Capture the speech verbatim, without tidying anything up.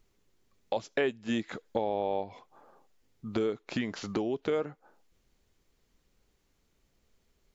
Az egyik a The King's Daughter,